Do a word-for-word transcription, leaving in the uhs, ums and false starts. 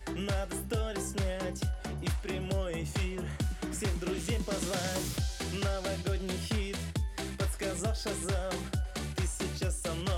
Надо сторис снять и в прямой эфир всех друзей позвать. Новогодний хит подсказал Шазам. Ты сейчас со мной.